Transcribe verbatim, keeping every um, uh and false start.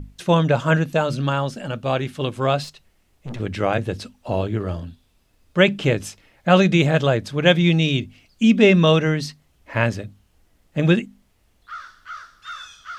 transformed one hundred thousand miles and a body full of rust into a drive that's all your own. Brake kits, L E D headlights, whatever you need, eBay Motors has it. And with